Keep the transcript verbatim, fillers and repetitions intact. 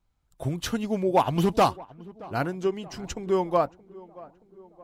공천이고 뭐고 안 무섭다! 라는 점이 충청도연과